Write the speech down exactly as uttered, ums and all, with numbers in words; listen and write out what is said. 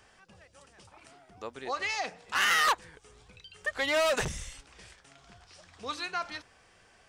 Dobry. O nie! A! Tylko nie on! Murzyna pies...